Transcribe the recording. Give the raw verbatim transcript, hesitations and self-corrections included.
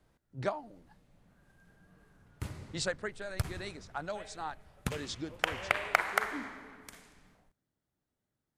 Gone. You say, preach, that ain't good Eagles. I know it's not, but it's good preaching.